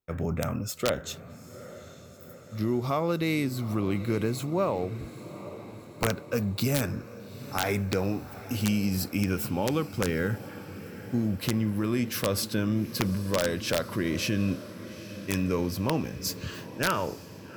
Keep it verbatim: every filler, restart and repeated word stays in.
down the stretch. Jrue Holiday is really good as well, but again, I don't. He's he's a smaller player. Who can you really trust him to provide shot creation in those moments? Now,